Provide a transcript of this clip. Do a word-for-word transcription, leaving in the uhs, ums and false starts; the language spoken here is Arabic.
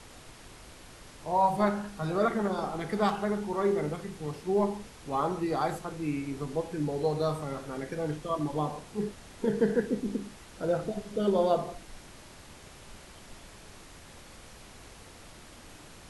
اه فاهم، خلي بالك انا انا كده هحتاجك قريب، انا داخل في مشروع وعندي عايز حد يظبط لي الموضوع ده، فاحنا على كده هنشتغل مع بعض. هنحتاج نشتغل مع بعض.